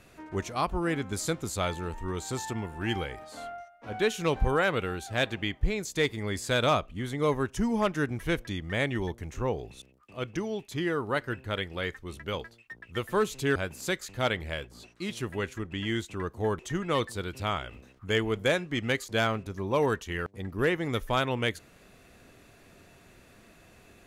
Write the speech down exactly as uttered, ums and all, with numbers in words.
which operated the synthesizer through a system of relays. Additional parameters had to be painstakingly set up using over two hundred fifty manual controls. A dual-tier record-cutting lathe was built. The first tier had six cutting heads, each of which would be used to record two notes at a time. They would then be mixed down to the lower tier, engraving the final mix.